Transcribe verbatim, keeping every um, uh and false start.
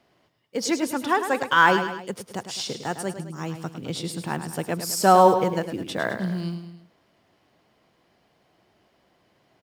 It's true because sometimes, like, I, it's that shit, that's, like, my fucking issue sometimes. It's like, I'm so in the future. Mm-hmm.